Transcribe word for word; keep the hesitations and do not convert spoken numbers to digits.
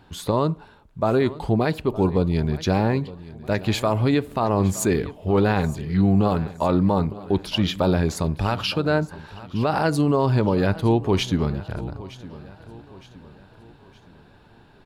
دوستان برای کمک به قربانیان جنگ در کشورهای فرانسه، هلند، یونان، آلمان، اتریش و لهستان پخش شدند و از اونا حمایت و پشتیبانی کردند.